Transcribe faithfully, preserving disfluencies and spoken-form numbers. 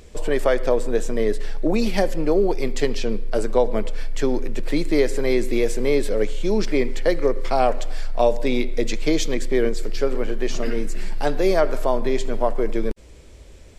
twenty-five thousand S N As. We have no intention as a government to deplete the S N As. The S N As are a hugely integral part of the education experience for children with additional needs, and they are the foundation of what we're doing.